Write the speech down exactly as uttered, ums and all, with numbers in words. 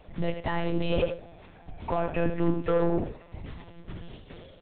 The time is quarter to two.